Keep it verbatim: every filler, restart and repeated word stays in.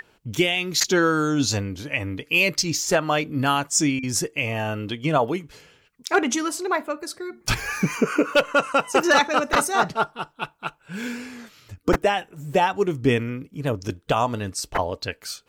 gangsters and and anti-Semite Nazis, and you know we. Oh, did you listen to my focus group? That's exactly what they said. But that that would have been, you know, the dominance politics